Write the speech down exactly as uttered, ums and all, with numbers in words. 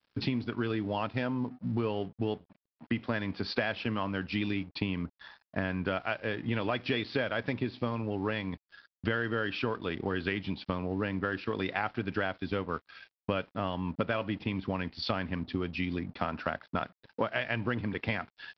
the teams that really want him will will be planning to stash him on their G League team. And, uh, I, you know, like Jay said, I think his phone will ring very, very shortly, or his agent's phone will ring very shortly after the draft is over. But um, but that'll be teams wanting to sign him to a G League contract, not and bring him to camp.